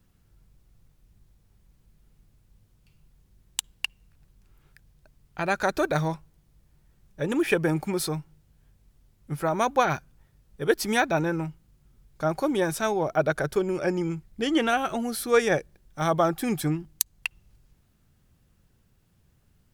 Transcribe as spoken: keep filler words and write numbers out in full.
Adakato da hɔ. Anim hwɛ benkum so. Mframa bɔ a ebetumi adane no. Kanko mmiɛnsa wɔ adakato no anim. Ne nyinaa ahosuo yɛ ahaban tuntum.